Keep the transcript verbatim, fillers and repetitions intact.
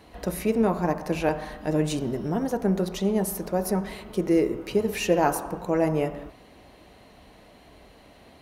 To firmy o charakterze rodzinnym. Mamy zatem do czynienia z sytuacją, kiedy pierwszy raz pokolenie